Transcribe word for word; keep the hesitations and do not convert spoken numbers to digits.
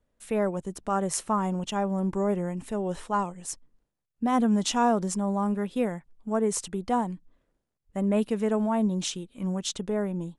fair with its bodice fine, which I will embroider and fill with flowers. Madam, the child is no longer here. What is to be done? Then make of it a winding sheet in which to bury me.